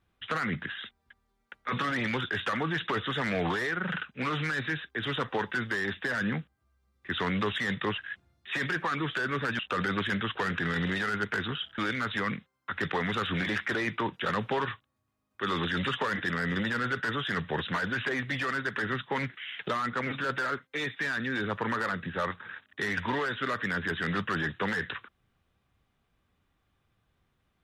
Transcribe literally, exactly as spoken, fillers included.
trámites. Nosotros dijimos, estamos dispuestos a mover unos meses esos aportes de este año, que son doscientos, siempre y cuando ustedes nos ayuden, tal vez doscientos cuarenta y nueve mil millones de pesos, ayuden Nación a que podemos asumir el crédito, ya no por pues los doscientos cuarenta y nueve mil millones de pesos, sino por más de seis billones de pesos con la banca multilateral este año, y de esa forma garantizar el grueso de la financiación del proyecto Metro.